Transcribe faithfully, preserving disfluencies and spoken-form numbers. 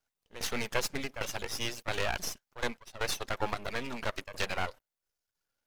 Les unitats militars a les Illes Balears foren posades sota comandament d'un capità general.